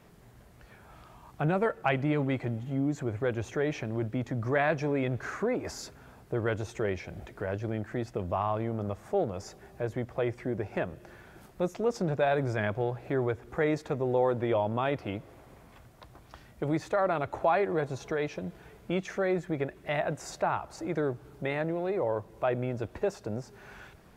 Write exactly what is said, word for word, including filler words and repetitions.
Another idea we could use with registration would be to gradually increase the registration, to gradually increase the volume and the fullness as we play through the hymn. Let's listen to that example here with Praise to the Lord the Almighty. If we start on a quiet registration, each phrase we can add stops, either manually or by means of pistons,